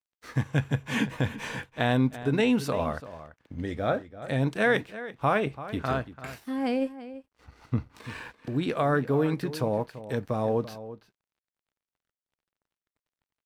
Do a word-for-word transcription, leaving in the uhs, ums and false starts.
And the names are Miguel and Eric. Hi, you two. Hi. Hi. We are going to talk about